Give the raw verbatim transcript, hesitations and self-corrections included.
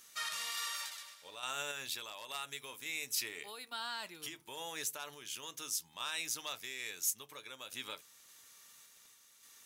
Olá, Ângela. Olá, amigo ouvinte. Oi, Mário. Que bom estarmos juntos mais uma vez no programa Viva